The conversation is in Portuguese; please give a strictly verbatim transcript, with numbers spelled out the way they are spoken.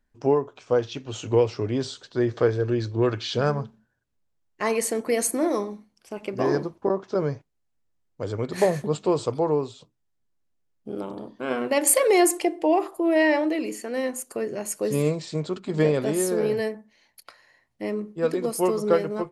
Porco que faz tipo igual chouriço, que daí faz é Luiz Gordo que chama. Ah, esse eu não conheço, não. Será que é Daí é bom? do porco também. Mas é muito bom, gostoso, saboroso. Não. Ah, deve ser mesmo, porque porco é uma delícia, né? As coisas, as coisas Sim, sim, tudo que da, vem da ali é. suína é E muito além do porco, gostoso carne do mesmo. porco